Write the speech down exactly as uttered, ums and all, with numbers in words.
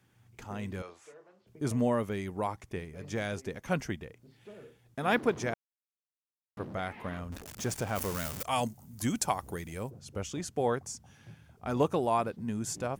kind of is more of a rock day, a jazz day, a country day. And I put jazz for background just to have around. I'll do talk radio, especially sports. I look a lot at news stuff,